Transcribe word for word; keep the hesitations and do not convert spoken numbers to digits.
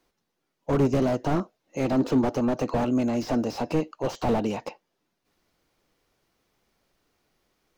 Hori dela eta, erantzun bat emateko ahalmena izan dezake ostalariak.